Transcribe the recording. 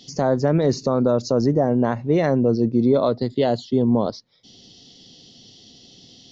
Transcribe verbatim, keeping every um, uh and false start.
مستلزم استانداردسازی در نحوه اندازه‌گیری عاطفی از سوی ماست.